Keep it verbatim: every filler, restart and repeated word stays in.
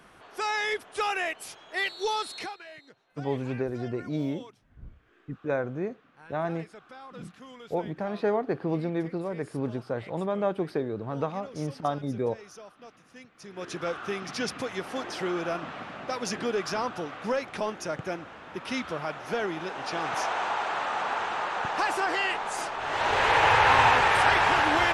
They've done it. It was coming. Futbolcu derecede iyi tiplerdi. Yani o bir tane şey vardı ya, Kıvılcım diye bir kız vardı ya, kıvırcık saç. Onu ben daha çok seviyordum. Ha, daha insaniydi o.